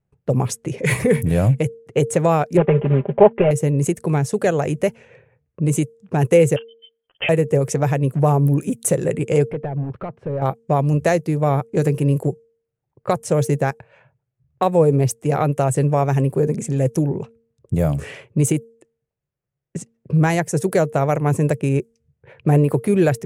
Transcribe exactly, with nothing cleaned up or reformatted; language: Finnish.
loputtomasti. Että et se vaan jotenkin niinku kokee sen, niin sitten kun mä en sukella itse, niin sitten mä teen sen taideteoksen vähän niin kuin vaan mulle itselleni. Ei ole ketään muuta katsojaa, vaan mun täytyy vaan jotenkin niinku katsoa sitä avoimesti ja antaa sen vaan vähän niin kuin jotenkin silleen tulla. Joo. Niin sitten mä en jaksa sukeltaa varmaan sen takia, mä en niin kuin kyllästy,